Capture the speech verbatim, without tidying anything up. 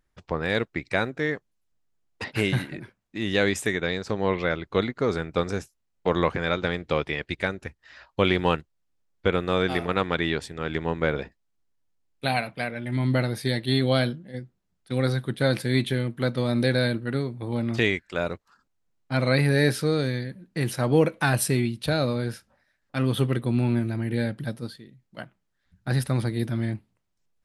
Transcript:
poner picante y, y ya viste que también somos realcohólicos, entonces por lo general también todo tiene picante. O limón, pero no de limón Ah, amarillo, sino de limón verde. claro, claro, el limón verde, sí, aquí igual. Eh, seguro has escuchado el ceviche, un plato bandera del Perú. Pues bueno, Sí, claro. a raíz de eso, eh, el sabor acevichado es algo súper común en la mayoría de platos y bueno, así estamos aquí también.